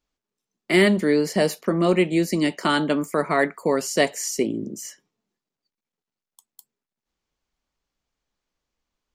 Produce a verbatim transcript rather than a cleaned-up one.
Andrews has promoted using a condom for hardcore sex scenes.